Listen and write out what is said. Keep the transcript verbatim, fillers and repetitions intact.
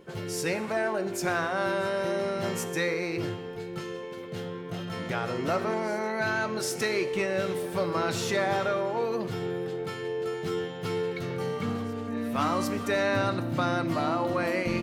Saint Valentine's Day. Got a lover I'm mistaken for my shadow. Follows me down to find my way.